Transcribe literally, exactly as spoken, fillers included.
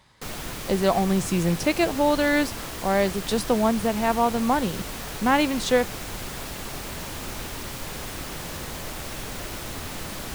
Is it only season ticket holders, or is it just the ones that have all the money? I'm not even sure if